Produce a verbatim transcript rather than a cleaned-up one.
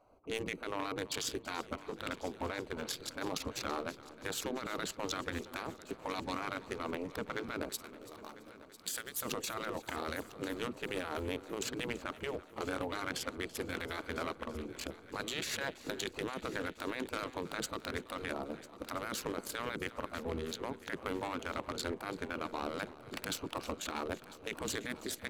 indicano la necessità per tutte le componenti del sistema sociale di assumere responsabilità e collaborare attivamente per il benessere. Il servizio sociale locale negli ultimi anni non si limita più ad erogare servizi delegati dalla provincia, ma agisce legittimato direttamente dal contesto territoriale attraverso un'azione di protagonismo che coinvolge rappresentanti della valle, il tessuto sociale e i cosiddetti stakeholder